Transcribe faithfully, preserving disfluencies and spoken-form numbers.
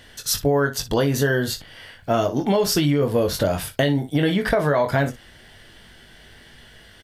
sports, Blazers, uh, mostly U of O stuff. And, you know, you cover all kinds of